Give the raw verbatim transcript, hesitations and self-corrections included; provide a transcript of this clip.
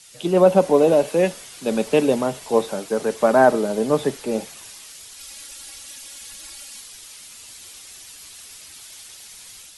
Aquí le vas a poder hacer de meterle más cosas, de repararla, de no sé qué.